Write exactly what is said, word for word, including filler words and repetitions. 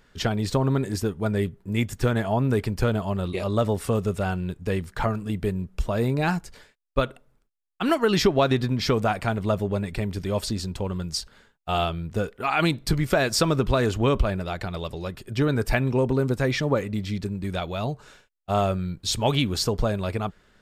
the Chinese tournament is that when they need to turn it on, they can turn it on a, yeah. a level further than they've currently been playing at. But I'm not really sure why they didn't show that kind of level when it came to the off-season tournaments. Um, that I mean, to be fair, some of the players were playing at that kind of level. Like during the ten Global Invitational, where A D G didn't do that well, um, Smoggy was still playing like an